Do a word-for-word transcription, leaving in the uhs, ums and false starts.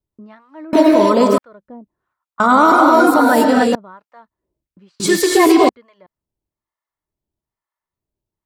ഞങ്ങളുടെ കോളേജ് തുറക്കാൻ ആറ് മാസം വൈകുമെന്ന വാർത്ത വിശ്വസിക്കാനേ പറ്റുന്നില്ല.